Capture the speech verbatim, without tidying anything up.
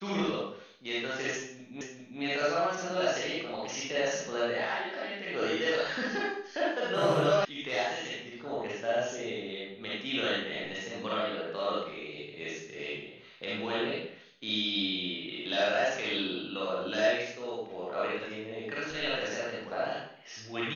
absurdo. Y entonces, mientras va avanzando la serie, como que sí te da ese poder de, ah, yo también tengo dinero. no, no. Y te hace sentir como que estás eh, metido en, en ese embrollo de todo lo que este, envuelve. Y la verdad es que lo, la he visto por ahorita tiene, creo que es la tercera temporada. Es buenísimo.